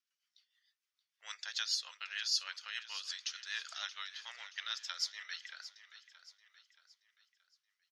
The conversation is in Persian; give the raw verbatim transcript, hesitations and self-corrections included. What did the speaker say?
منتج از سابقه سایت‌های بازدید شده، الگوریتم‌ها ممکن است تصمیم بگیرند.